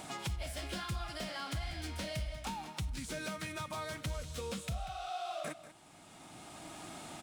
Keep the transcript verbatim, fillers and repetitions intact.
es el clamor de la mente. Dice la mina paga impuestos.